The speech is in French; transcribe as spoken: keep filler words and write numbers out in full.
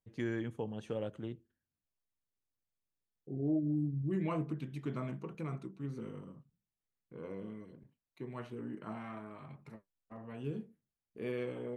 euh, une formation à la clé? Oui, moi, je peux te dire que dans n'importe quelle entreprise euh, euh, que moi j'ai eu à tra- travailler,